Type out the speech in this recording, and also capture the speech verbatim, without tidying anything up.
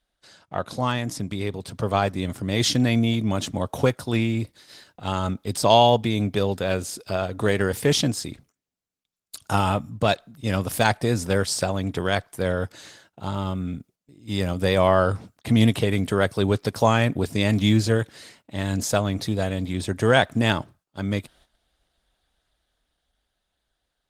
our clients and be able to provide the information they need much more quickly. Um, it's all being billed as uh, greater efficiency. Uh, but, you know, the fact is they're selling direct. They're, um, you know, they are communicating directly with the client, with the end user, and selling to that end user direct. Now, I'm making